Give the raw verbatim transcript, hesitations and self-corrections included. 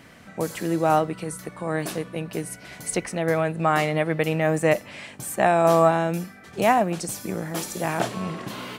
worked really well because the chorus, I think, is sticks in everyone's mind and everybody knows it. So um, yeah, we just we rehearsed it out. And